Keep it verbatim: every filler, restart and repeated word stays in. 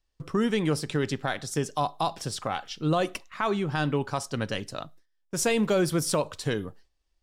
proving your security practices are up to scratch, like how you handle customer data. The same goes with S O C two.